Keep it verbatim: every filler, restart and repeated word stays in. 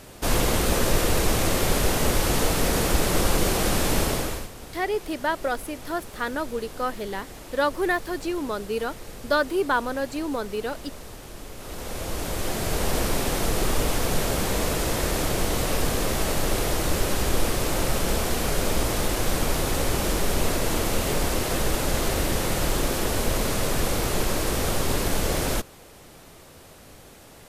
ଏଠାରେ ଥିବା ପ୍ରସିଦ୍ଧ ସ୍ଥାନଗୁଡ଼ିକ ହେଲା ରଘୁନାଥଜୀଉ ମନ୍ଦିର, ଦଧିବାମନଜୀଉ ମନ୍ଦିର ଇତ୍ୟାଦି।